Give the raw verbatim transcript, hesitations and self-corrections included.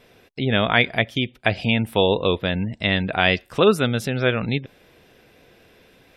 you know, I, I keep a handful open and I close them as soon as I don't need them.